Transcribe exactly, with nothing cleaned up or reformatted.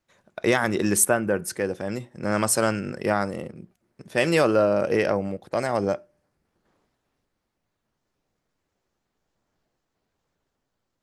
يعني الستاندردز كده، فاهمني ان انا مثلا يعني، فاهمني ولا ايه، او مقتنع ولا لا؟